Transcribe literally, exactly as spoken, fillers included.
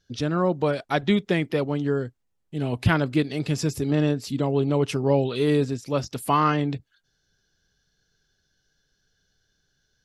in general, but I do think that when you're, you know, kind of getting inconsistent minutes, you don't really know what your role is. It's less defined.